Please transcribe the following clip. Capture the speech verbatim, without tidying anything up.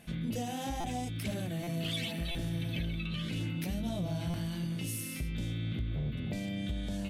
だから構わず